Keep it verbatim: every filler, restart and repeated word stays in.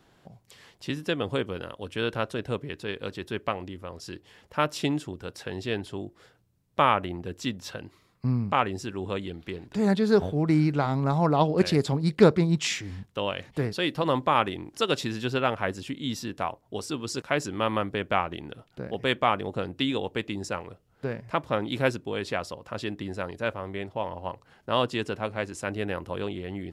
其实这本绘本啊，我觉得它最特别、最而且最棒的地方是，它清楚的呈现出霸凌的进程。嗯，霸凌是如何演变的？对啊，就是狐狸、狼，然后老虎，而且从一个变一群。对对，所以通常霸凌这个其实就是让孩子去意识到，我是不是开始慢慢被霸凌了？对，我被霸凌，我可能第一个我被盯上了。对，他可能一开始不会下手，他先盯上你，在旁边晃啊晃，然后接着他开始三天两头用言语